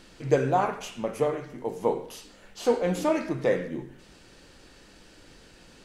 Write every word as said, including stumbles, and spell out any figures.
the large majority of votes. So I'm sorry to tell you,